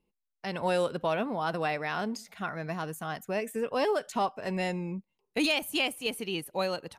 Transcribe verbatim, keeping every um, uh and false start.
an oil at the bottom or other way around. Can't remember how the science works. Is it oil at top and then? Yes, yes, yes, it is. Oil at the top.